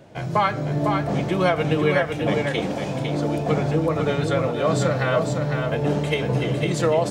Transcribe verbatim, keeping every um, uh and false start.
But, but we do have a new interconnect cable, so we put a new one of those in, and we also have, also have a new cable here. These are also